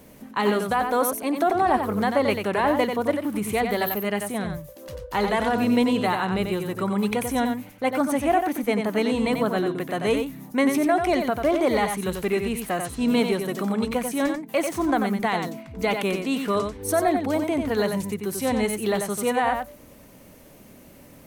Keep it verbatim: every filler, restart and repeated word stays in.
a los datos en torno a la jornada electoral del Poder Judicial de la Federación. Al dar la bienvenida a medios de comunicación, la consejera presidenta del I N E, Guadalupe Tadei, mencionó que el papel de las y los periodistas y medios de comunicación es fundamental, ya que, dijo, son el puente entre las instituciones y la sociedad